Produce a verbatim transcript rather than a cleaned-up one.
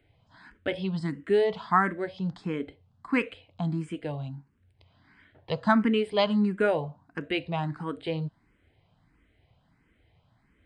But he was a good, hard-working kid, quick and easygoing. "The company's letting you go," a big man called James